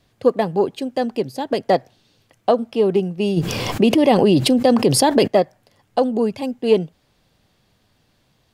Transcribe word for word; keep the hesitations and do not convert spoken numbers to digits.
thuộc Đảng bộ Trung tâm Kiểm soát Bệnh tật, ông Kiều Đình Vì, Bí thư Đảng ủy Trung tâm Kiểm soát Bệnh tật, ông Bùi Thanh Tuyền,